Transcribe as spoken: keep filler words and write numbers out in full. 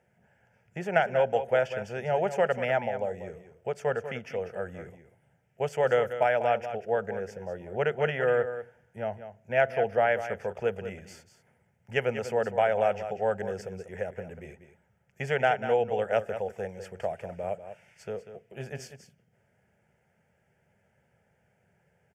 These are not noble questions. You know, what sort of mammal are you? What sort of creature are you? What sort of biological organism are you? What are, what are your, you know, natural drives or proclivities, given the sort of biological organism that you happen to be? These are not noble or ethical things we're talking about. So it's, it's